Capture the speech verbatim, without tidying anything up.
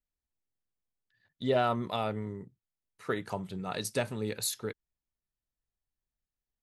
Yeah, I'm I'm pretty confident that it's definitely a script